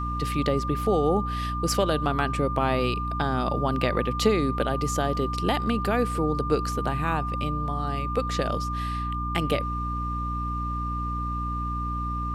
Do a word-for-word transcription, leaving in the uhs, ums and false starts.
a few days before was followed my mantra by uh, one get rid of two, but I decided, let me go through all the books that I have in my bookshelves and get